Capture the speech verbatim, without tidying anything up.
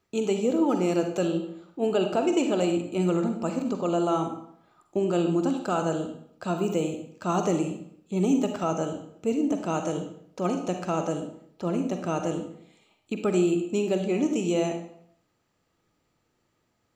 இந்த இரவு நேரத்தில் உங்கள் கவிதைகளை எங்களுடன் பகிர்ந்து கொள்ளலாம். உங்கள் முதல் காதல், கவிதை, காதலி, இணைந்த காதல், பிரிந்த காதல், தொலைத்த காதல், தொலைந்த காதல், இப்படி நீங்கள் எழுதிய